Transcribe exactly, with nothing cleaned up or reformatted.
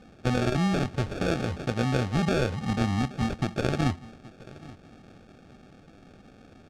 Den er enden af facaden af den der hytte i den midten af Kibali.